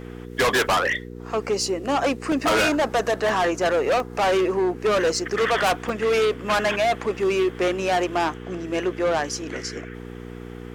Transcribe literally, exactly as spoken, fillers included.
ပြောပြပါလေဟုတ်ကဲ့ရှင်နော်အဲ့ဖွံ့ဖြိုးရေးနဲ့ပတ်သက်တဲ့ဟာတွေကြတော့ရောဘာဟိုပြောလဲရှင်သူတို့ဘက်ကဖွံ့ဖြိုးရေးမြန်မာနိုင်ငံရဲ့ဖွံ့ဖြိုးရေးဘယ်နေရာတွေမှာကူညီမယ်လို့ပြောတာရှိလဲရှင်